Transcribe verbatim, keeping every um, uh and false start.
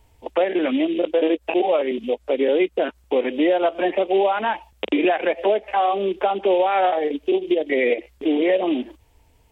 pues la Unión de Periodistas de Cuba y los periodistas por el Día de la Prensa Cubana, y la respuesta a un canto vaga y turbia que tuvieron